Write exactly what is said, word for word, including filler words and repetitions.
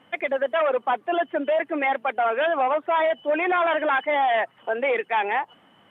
கிட்டத்தட்ட ஒரு பத்து லட்சம் பேருக்கு மேற்பட்டவர்கள் விவசாய தொழிலாளர்களாக வந்து இருக்காங்க.